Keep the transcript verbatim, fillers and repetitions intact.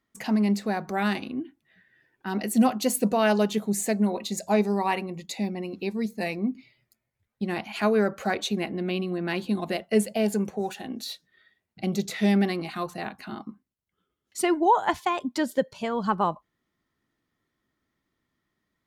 coming into our brain, um, it's not just the biological signal which is overriding and determining everything. You know, how we're approaching that and the meaning we're making of that is as important in determining a health outcome. So what effect does the pill have on?